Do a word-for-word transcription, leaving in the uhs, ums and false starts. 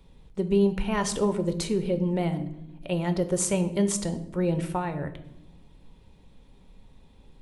The beam passed over the two hidden men, and at the same instant Brian fired.